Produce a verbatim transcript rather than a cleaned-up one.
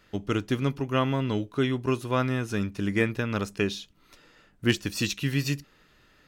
Оперативна програма "Наука и образование за интелигентен растеж". Вижте всички визитки